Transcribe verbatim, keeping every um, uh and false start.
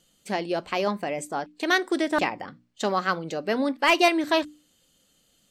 ایتالیا پیام فرستاد که من کودتا کردم. شما همونجا بمون و اگر میخوای